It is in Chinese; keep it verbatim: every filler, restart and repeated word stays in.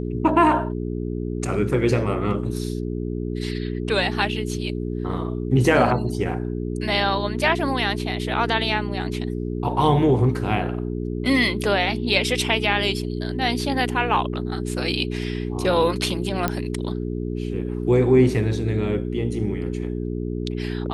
长得特别像妈妈。对，哈士奇。啊，你家有哈士奇啊？没有，我们家是牧羊犬，是澳大利亚牧羊犬。哦，奥牧很可爱了。嗯，对，也是拆家类型的，但现在它老了嘛，所以啊，就平静了很多。是我我以前的是那个边境牧羊犬。